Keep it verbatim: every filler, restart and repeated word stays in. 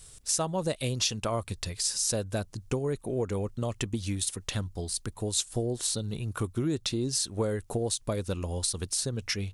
Some of the ancient architects said that the Doric order ought not to be used for temples because faults and incongruities were caused by the loss of its symmetry.